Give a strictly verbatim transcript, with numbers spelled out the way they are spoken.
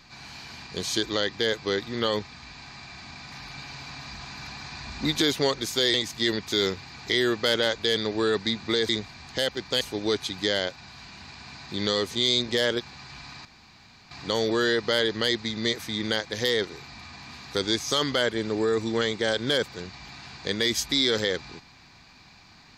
and shit like that. But, you know, we just want to say Thanksgiving to everybody out there in the world. Be blessed. Happy thanks for what you got. You know, if you ain't got it, don't worry about it. It may be meant for you not to have it. Because there's somebody in the world who ain't got nothing, and they still happy.